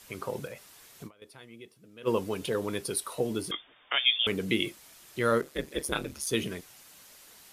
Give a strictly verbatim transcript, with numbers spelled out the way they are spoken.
in cold day. And by the time you get to the middle of winter, when it's as cold as it's going to be, you're it, it's not a decision.